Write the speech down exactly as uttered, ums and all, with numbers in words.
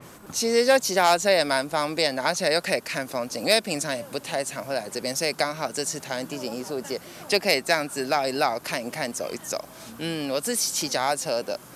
其实就骑脚踏车也蛮方便的，而且又可以看风景，因为平常也不太常会来这边，所以刚好这次台湾地景艺术节就可以这样子绕一绕、看一看、走一走。嗯，我是骑脚踏车的。